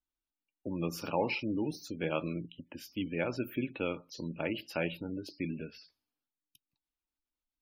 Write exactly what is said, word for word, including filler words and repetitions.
Um das Rauschen loszuwerden, gibt es diverse Filter zum Weichzeichnen des Bildes.